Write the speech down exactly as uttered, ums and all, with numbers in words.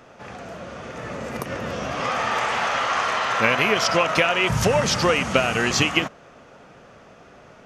And he has struck out a four straight batter as he gets